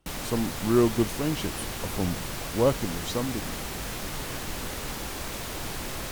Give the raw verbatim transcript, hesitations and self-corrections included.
some real good friendships from working with somebody.